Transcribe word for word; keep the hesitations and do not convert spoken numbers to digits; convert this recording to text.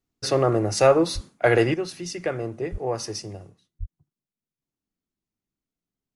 Son amenazados, agredidos físicamente o asesinados.